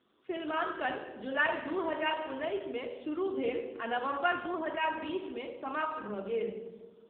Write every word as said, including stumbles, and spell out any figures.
फिल्मांकन जुलाई दू हजार उन्नैस में शुरू भेल आ नवंबर दू हजार बीस में समाप्त भऽ गेल।